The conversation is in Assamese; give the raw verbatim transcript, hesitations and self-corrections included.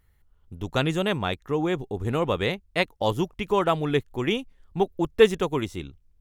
দোকানীজনে মাইক্ৰ'ৱেভ অভেনৰ বাবে এক অযুক্তিকৰ দাম উল্লেখ কৰি মোক উত্তেজিত কৰিছিল।